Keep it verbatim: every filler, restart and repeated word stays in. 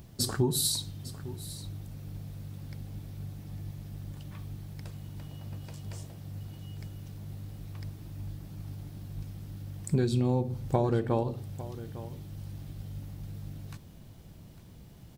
screws. Screws. There's no power at all. Power at all.